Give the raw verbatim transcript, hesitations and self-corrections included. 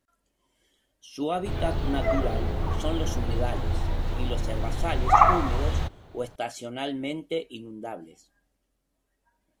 Su hábitat natural son los humedales y los herbazales húmedos o estacionalmente inundables.